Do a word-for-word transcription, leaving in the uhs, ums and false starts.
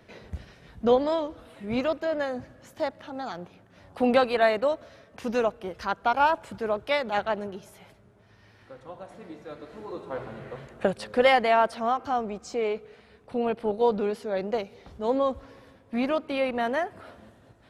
너무 위로 뜨는 스텝 하면 안 돼요. 공격이라 해도 부드럽게 갔다가 부드럽게 나가는 게 있어요. 그러니까 정확한 스텝이 있어야 또 투구도 잘 가니까. 그렇죠. 그래야 내가 정확한 위치에 공을 보고 누를 수가 있는데 너무 위로 뛰면은